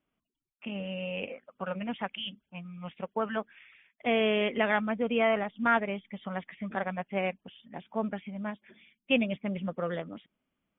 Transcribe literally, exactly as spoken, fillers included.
que, por lo menos aquí, en nuestro pueblo, eh, la gran mayoría de las madres, que son las que se encargan de hacer pues, las compras y demás, tienen este mismo problema.